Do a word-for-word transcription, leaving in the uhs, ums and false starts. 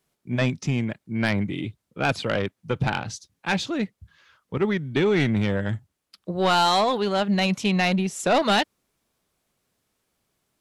nineteen ninety. That's right, the past. Ashley, what are we doing here? Well, we love nineteen ninety so much.